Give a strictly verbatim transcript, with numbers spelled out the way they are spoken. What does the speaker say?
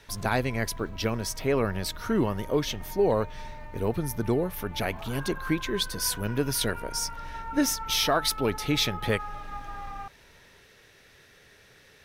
Diving expert Jonas Taylor and his crew on the ocean floor, it opens the door for gigantic creatures to swim to the surface. This sharksploitation pic